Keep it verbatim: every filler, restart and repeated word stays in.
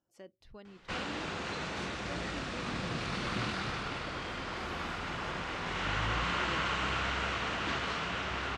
said twenty twenty.